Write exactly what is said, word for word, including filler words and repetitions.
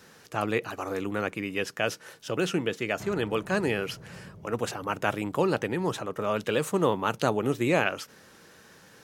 Álvaro de Luna de aquí de Illescas sobre su investigación en volcanes. Bueno, pues a Marta Rincón la tenemos al otro lado del teléfono. Marta, buenos días.